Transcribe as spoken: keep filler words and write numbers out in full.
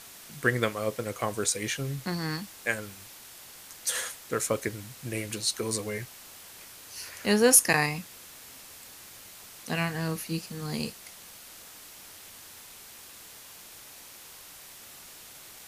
bring them up in a conversation, mm-hmm. and their fucking name just goes away. It was this guy. I don't know if you can, like...